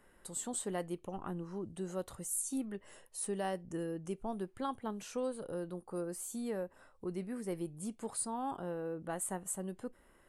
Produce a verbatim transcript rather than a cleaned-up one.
Attention, cela dépend à nouveau de votre cible, cela de, dépend de plein plein de choses. Euh, donc euh, si euh, au début vous avez dix pour cent, euh, bah, ça, ça ne peut